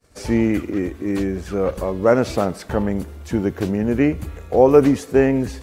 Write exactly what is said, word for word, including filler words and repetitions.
See is a, a renaissance coming to the community. All of these things